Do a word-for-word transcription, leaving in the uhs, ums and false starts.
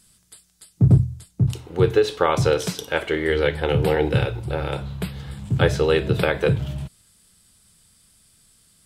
With this process, after years, I kind of learned that uh, isolate the fact that